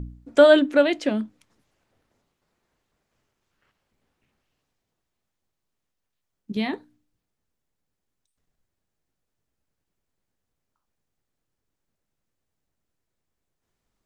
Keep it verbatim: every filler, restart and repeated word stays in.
todo el provecho. ¿Ya?